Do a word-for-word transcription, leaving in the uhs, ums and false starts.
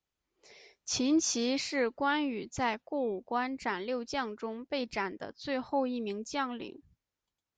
秦琪是关羽在过五关斩六将中被斩的最后一名将领。